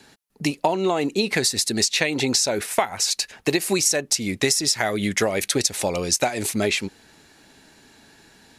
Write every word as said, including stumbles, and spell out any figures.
The online ecosystem is changing so fast that if we said to you, this is how you drive Twitter followers, that information